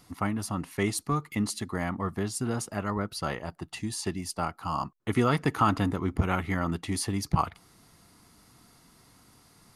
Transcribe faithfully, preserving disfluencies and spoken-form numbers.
Find us on Facebook, Instagram, or visit us at our website at the two cities dot com. If you like the content that we put out here on the Two Cities Podcast,